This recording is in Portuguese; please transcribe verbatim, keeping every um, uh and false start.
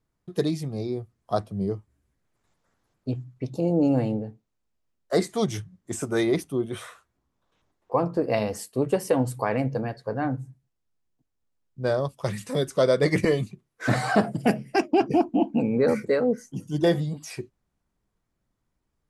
três e meio, quatro mil. E pequenininho ainda. É estúdio. Isso daí é estúdio. Quanto? É, estúdio ia ser uns quarenta metros quadrados? Não, quarenta metros quadrados é grande. Meu Deus. Estúdio é vinte.